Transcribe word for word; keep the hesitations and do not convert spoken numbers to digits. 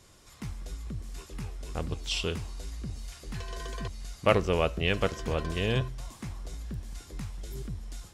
Albo trzy. Bardzo ładnie, bardzo ładnie.